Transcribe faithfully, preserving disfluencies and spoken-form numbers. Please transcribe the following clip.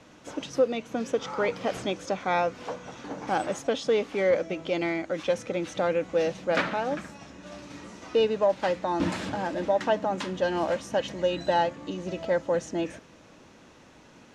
which is what makes them such great pet snakes to have, uh, especially if you're a beginner or just getting started with reptiles. Baby ball pythons um, and ball pythons in general are such laid back, easy to care for snakes.